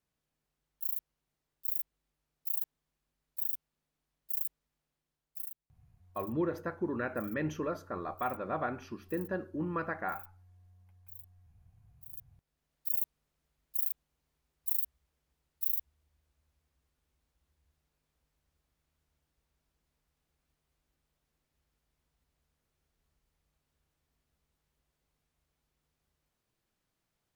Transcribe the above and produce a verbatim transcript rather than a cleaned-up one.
El mur està coronat amb mènsules que en la part de davant sustenten un matacà.